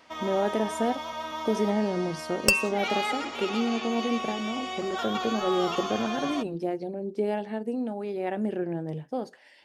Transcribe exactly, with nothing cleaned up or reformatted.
Me va a atrasar cocinar el almuerzo. Eso va a atrasar que el niño coma temprano, por lo tanto no va a llegar temprano al jardín. Ya yo no llegar al jardín, no voy a llegar a mi reunión de las dos.